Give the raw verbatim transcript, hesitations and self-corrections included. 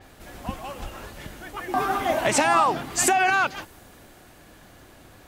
It's hell! Seven up!